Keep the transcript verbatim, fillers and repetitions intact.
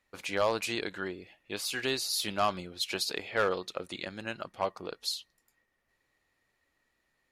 of geology agree: yesterday's tsunami was just a herald of the imminent apocalypse.